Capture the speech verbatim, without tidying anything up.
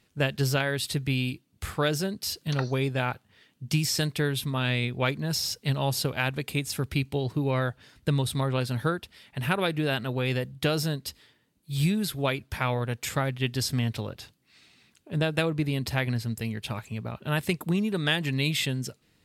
that desires to be present in a way that decenters my whiteness and also advocates for people who are the most marginalized and hurt? And how do I do that in a way that doesn't use white power to try to dismantle it? And that, that would be the antagonism thing you're talking about. And I think we need imaginations